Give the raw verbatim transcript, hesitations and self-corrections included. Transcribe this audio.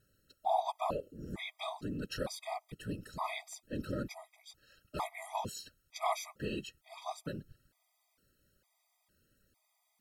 all about rebuilding the trust gap between clients and contractors. I'm your host, Joshua Page, a husband